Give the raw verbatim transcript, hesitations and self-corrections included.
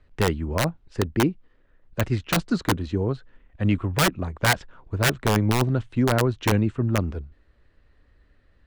"There you are," said B. "That is just as good as yours, and you can write like that without going more than a few hours' journey from London."